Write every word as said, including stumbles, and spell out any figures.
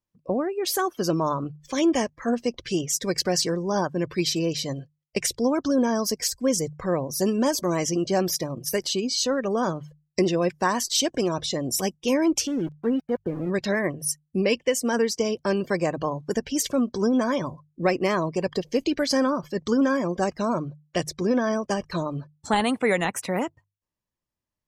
Or yourself as a mom. Find that perfect piece to express your love and appreciation. Explore Blue Nile's exquisite pearls and mesmerizing gemstones that she's sure to love. Enjoy fast shipping options like guaranteed free shipping and returns. Make this Mother's Day unforgettable with a piece from Blue Nile. Right now, get up to fifty percent off at Blue Nile dot com. That's Blue Nile dot com. Planning for your next trip?